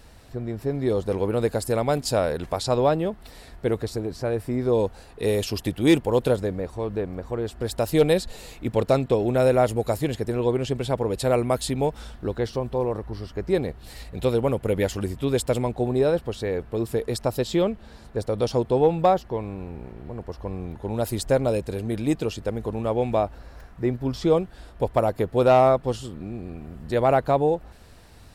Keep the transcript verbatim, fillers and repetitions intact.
de incendios del Gobierno de Castilla-La Mancha el pasado año, pero que se, se ha decidido eh, sustituir por otras de, mejor, de mejores prestaciones, y por tanto una de las vocaciones que tiene el Gobierno siempre es aprovechar al máximo lo que son todos los recursos que tiene. Entonces, bueno, previa solicitud de estas mancomunidades, pues se produce esta cesión de estas dos autobombas con, bueno, pues con, con una cisterna de tres mil litros y también con una bomba de impulsión, pues para que pueda pues llevar a cabo